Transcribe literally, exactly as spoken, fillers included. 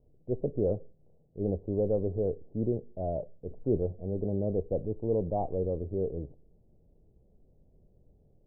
disappear. You're going to see right over here heating uh, extruder, and you're going to notice that this little dot right over here is